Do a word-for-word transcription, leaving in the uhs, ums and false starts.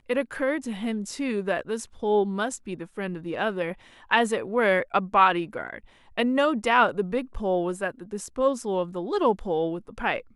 It occurred to him, too, that this pole must be the friend of the other, as it were, a bodyguard, and no doubt the big pole was at the disposal of the little pole with the pipe.